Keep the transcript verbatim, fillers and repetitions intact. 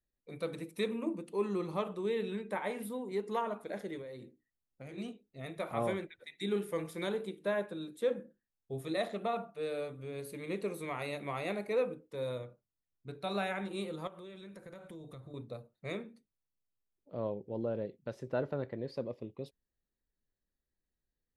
انت بتكتب له، بتقول له الهاردوير اللي انت عايزه يطلع لك في الاخر يبقى ايه. فاهمني؟ يعني انت حرفيا اه. انت بتدي له الفانكشناليتي بتاعه الشيب، وفي الاخر بقى بسيميليترز معينه كده بت بتطلع يعني ايه الهاردوير اللي انت كتبته ككود ده. فهمت؟ اه والله رايق. بس انت عارف انا كان نفسي ابقى في القسم